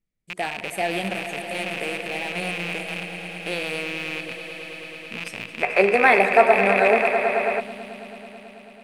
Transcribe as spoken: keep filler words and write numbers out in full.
Que sea bien resistente, claramente. Eh, no sé. El tema de las capas no me gusta.